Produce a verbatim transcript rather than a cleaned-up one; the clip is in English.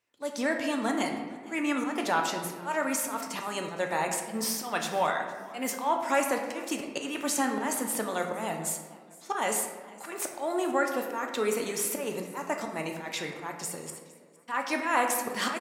Like European linen, premium luggage options, buttery soft Italian leather bags, and so much more. And it's all priced at fifty to eighty percent less than similar brands. Plus, Quince only works with factories that use safe and ethical manufacturing practices. Pack your bags with high